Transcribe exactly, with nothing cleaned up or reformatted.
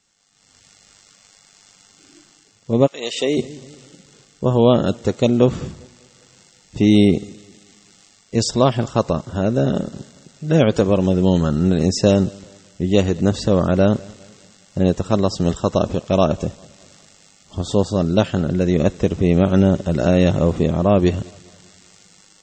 وبقي شيء وهو التكلف في إصلاح الخطأ. هذا لا يعتبر مذموما أن الإنسان يجاهد نفسه على أن يتخلص من الخطأ في قراءته، خصوصا اللحن الذي يؤثر في معنى الآية أو في إعرابها.